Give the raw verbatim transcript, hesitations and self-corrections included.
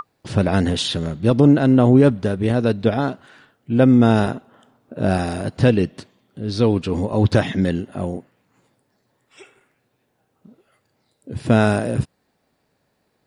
غفل عنها الشباب. يظن أنه يبدأ بهذا الدعاء لما تلد زوجه أو تحمل أو ف